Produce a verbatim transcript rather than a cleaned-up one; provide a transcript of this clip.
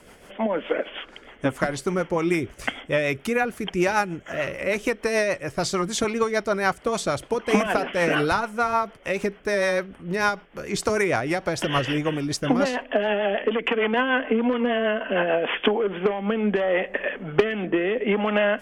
Ευχαριστούμε πολύ. Ε, κύριε Αλφιτιάν, ε, έχετε, θα σας ρωτήσω λίγο για τον εαυτό σας. Πότε Μάλιστα. ήρθατε Ελλάδα, έχετε μια ιστορία. Για πέστε μας λίγο, μιλήστε μας. Ε, ειλικρινά ήμουνα ε, στο εβδομήντα πέντε, ήμουνα